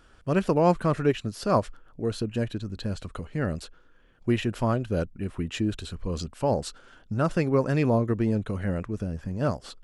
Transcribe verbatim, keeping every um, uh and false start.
But if the law of contradiction itself were subjected to the test of coherence, we should find that, if we choose to suppose it false, nothing will any longer be incoherent with anything else.